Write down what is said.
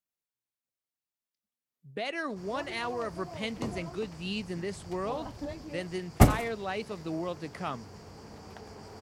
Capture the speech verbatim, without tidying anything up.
Better one hour of repentance and good deeds in this world than the entire life of the world to come.